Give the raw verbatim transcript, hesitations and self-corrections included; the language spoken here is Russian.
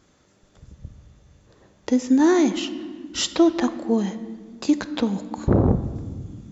ты знаешь что такое тик ток